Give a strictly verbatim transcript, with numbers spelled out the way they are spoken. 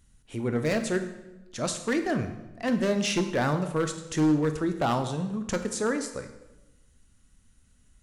He would have answered, just free them, and then shoot down the first two or three thousand who took it seriously.